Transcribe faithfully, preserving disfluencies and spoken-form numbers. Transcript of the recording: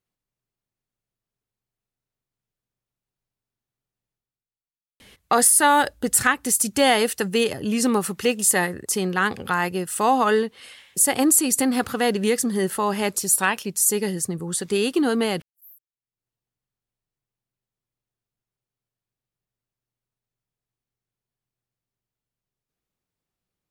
Og så betragtes de derefter ved ligesom at forpligte sig til en lang række forhold, så anses den her private virksomhed for at have et tilstrækkeligt sikkerhedsniveau. Så det er ikke noget med, at